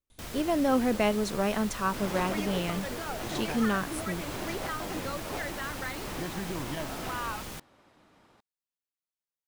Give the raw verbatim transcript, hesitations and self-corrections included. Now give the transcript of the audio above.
Even though her bed was right on top of Raggedy Ann, she could not sleep.